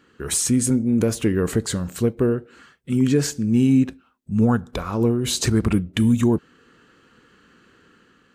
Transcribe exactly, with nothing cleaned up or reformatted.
You're a seasoned investor, you're a fixer and flipper, and you just need more dollars to be able to do your